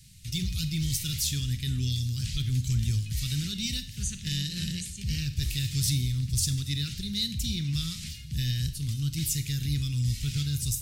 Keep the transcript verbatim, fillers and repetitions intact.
a dimostrazione che l'uomo è proprio un coglione. Fatemelo dire, lo eh, eh, perché è così, non possiamo dire altrimenti, ma eh, insomma notizie che arrivano proprio adesso